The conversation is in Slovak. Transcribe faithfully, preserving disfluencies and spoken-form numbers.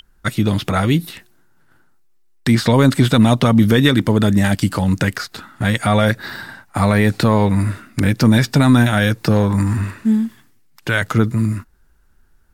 taký dom spraviť. Tí slovenskí sú tam na to, aby vedeli povedať nejaký kontext. Hej? Ale, ale je to, je to nestranné a je to... Hmm. to je akože,